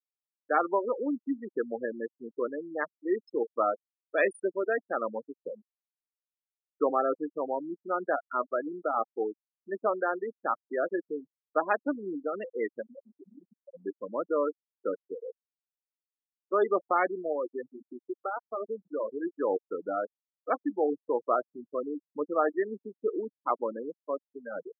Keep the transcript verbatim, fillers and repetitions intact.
در واقع اون چیزی که مهمش میکنه نحوه صحبت و استفاده از کلمات شما. جملات شما میتونن در اولین برخورد نشان دهنده شخصیتتون و حتی میزان اعتمادی که به شما داشت داشته باشه. گاهی با فردی مواجه میشید که برخلاف ظاهر جا افتاده است، وقتی با او صحبت میکنید متوجه میشید که او توانایی خاصی نداره.